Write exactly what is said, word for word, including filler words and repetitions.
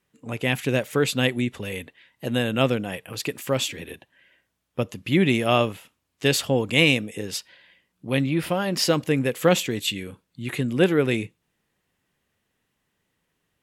like after that first night we played, and then another night, I was getting frustrated. But the beauty of this whole game is when you find something that frustrates you, you can literally